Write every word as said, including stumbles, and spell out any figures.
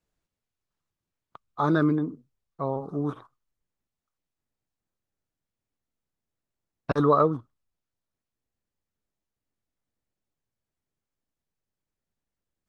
انا من اه قول. حلو قوي.